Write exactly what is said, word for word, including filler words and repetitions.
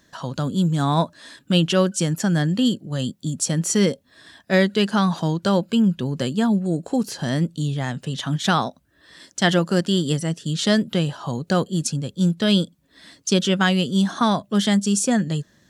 猴痘疫苗，每周检测能力为一千次，而对抗猴痘病毒的药物库存依然非常少。加州各地也在提升对猴痘疫情的应对。截至八月一号，洛杉矶县累